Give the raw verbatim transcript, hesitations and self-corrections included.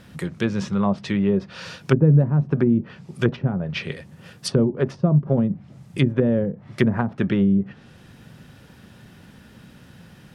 good business in the last two years. But then there has to be the challenge here. So at some point, is there going to have to be